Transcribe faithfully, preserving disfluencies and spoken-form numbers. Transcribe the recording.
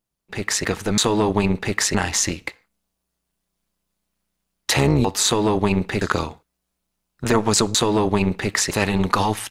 Pixie of the solo wing pixie I seek. Ten-year-old solo wing pixie ago. There was a solo wing pixie that engulfed